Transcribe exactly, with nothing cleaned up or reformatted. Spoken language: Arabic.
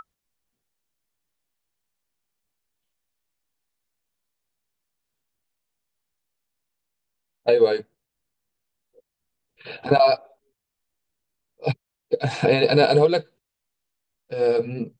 ايوه ايوه. انا يعني انا انا هقول لك،